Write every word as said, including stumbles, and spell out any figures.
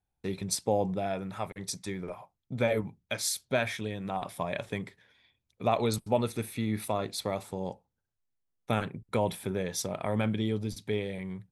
So you can spawn there than having to do the they especially in that fight. I think that was one of the few fights where I thought, thank God for this. I, I remember the others being